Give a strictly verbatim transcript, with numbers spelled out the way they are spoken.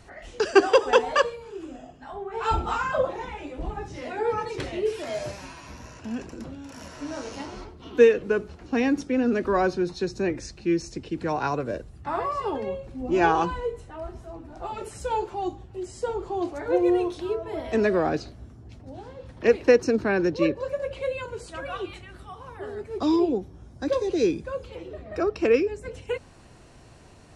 No way. No way. Oh, oh, hey, watch it. Where are the pieces? The, the plants being in the garage was just an excuse to keep y'all out of it. Oh. What? Yeah. That was so good. Oh, it's so cold. It's so cold. Where are we going to keep it? In the garage. What? It fits in front of the Jeep. Look, look at the kitty on the street. Got me a new car. Oh, a go, kitty. Go kitty. Go kitty. Go kitty. There's a kitty.